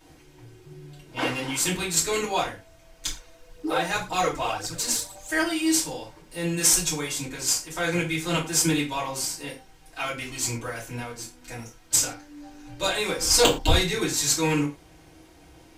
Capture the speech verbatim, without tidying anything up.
And then you simply just go into water. I have autopause, which is fairly useful in this situation, because if I was going to be filling up this many bottles, it, I would be losing breath, and that would just kind of suck. But anyways, so all you do is just go in